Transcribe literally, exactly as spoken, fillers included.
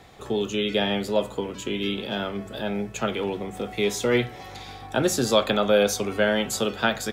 Call of Duty games. I love Call of Duty um, and trying to get all of them for the P S three. And this is like another sort of variant sort of pack.